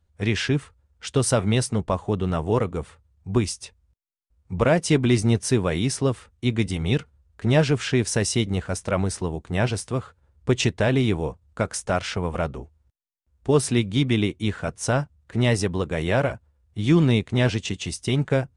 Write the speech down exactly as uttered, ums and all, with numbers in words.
решив, что совместну походу на ворогов, бысть. Братья-близнецы Воислав и Гадимир, княжевшие в соседних Остромыслову княжествах, почитали его, как старшего в роду. После гибели их отца, князя Благояра, юные княжичи частенько